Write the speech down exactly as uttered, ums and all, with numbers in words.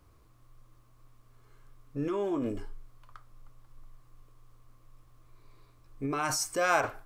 نون. مصدر